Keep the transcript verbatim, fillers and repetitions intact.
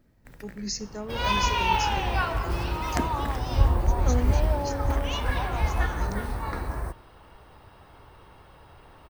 Publiciteu la presidència de Catalunya als vostres amistats.